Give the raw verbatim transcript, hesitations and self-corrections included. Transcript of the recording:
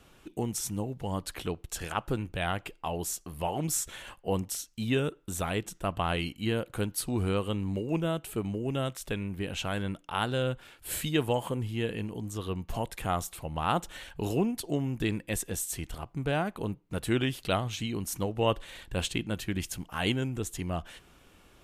und Snowboard Club Trappenberg aus Worms und ihr seid dabei. Ihr könnt zuhören Monat für Monat, denn wir erscheinen alle vier Wochen hier in unserem Podcast-Format rund um den S S C Trappenberg und natürlich, klar, Ski und Snowboard, da steht natürlich zum einen das Thema